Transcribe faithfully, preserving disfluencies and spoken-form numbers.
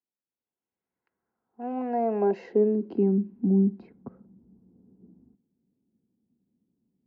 умные машинки мультик